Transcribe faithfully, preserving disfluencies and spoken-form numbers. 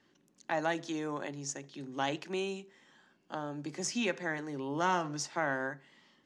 I like you. And he's like, you like me? Um, because he apparently loves her.